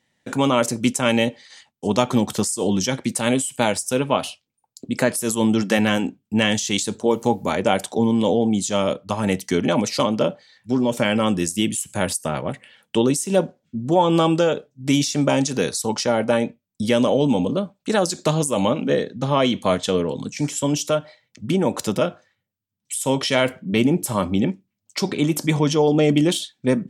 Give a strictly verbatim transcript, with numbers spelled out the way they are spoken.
Takımın artık bir tane odak noktası olacak bir tane süperstarı var. Birkaç sezondur denenen şey işte Paul Pogba'ydı. Artık onunla olmayacağı daha net görünüyor ama şu anda Bruno Fernandes diye bir süperstar var. Dolayısıyla bu anlamda değişim bence de Solskjaer'den yana olmamalı. Birazcık daha zaman ve daha iyi parçalar olmalı. Çünkü sonuçta bir noktada Solskjaer benim tahminim çok elit bir hoca olmayabilir ve